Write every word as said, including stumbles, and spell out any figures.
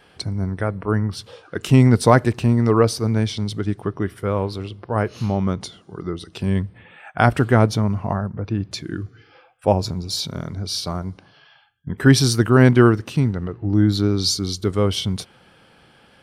And then God brings a king that's like a king in the rest of the nations, but he quickly fails. There's a bright moment where there's a king after God's own heart, but he too falls into sin. His son increases the grandeur of the kingdom. It loses his devotion to